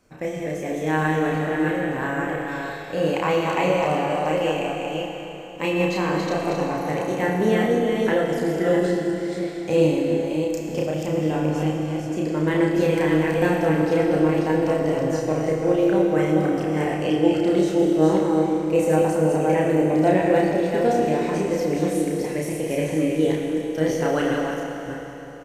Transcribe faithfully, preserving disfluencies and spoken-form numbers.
de especialidad, igual para merendar, eh, hay, hay de todo, la verdad que hay mucha, mucha oferta para hacer. Y también algo que es un plus, eh, que por ejemplo, no sé, si tu mamá no quiere caminar tanto, no quiere tomar tanto el transporte público, pueden contratar el bus turístico que se va pasando literalmente por todos los lugares turísticos y te bajas y te subís muchas veces que querés en el día. Entonces está bueno.